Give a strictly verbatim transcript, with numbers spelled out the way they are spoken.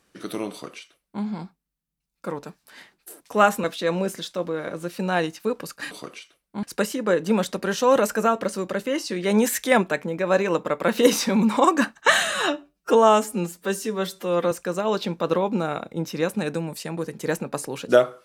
которую он хочет. Угу. Круто. Классно вообще мысль, чтобы зафиналить выпуск. Хочет. Спасибо, Дима, что пришел, рассказал про свою профессию. Я ни с кем так не говорила про профессию много. Классно. Спасибо, что рассказал очень подробно, интересно. Я думаю, всем будет интересно послушать. Да.